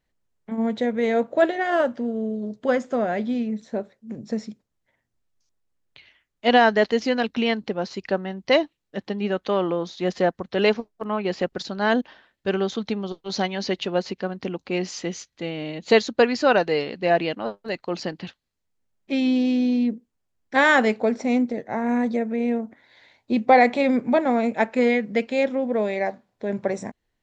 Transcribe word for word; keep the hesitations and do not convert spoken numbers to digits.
Oh, ya veo. ¿Cuál era tu puesto allí, Sof- Ceci? Era de atención al cliente, básicamente. He atendido todos los, ya sea por teléfono, ya sea personal, pero los últimos dos años he hecho básicamente lo que es este ser supervisora de, de área, ¿no? De call center. Y... Ah, de call center. Ah, ya veo. ¿Y para qué, bueno, eh, a qué, de qué rubro era tu empresa?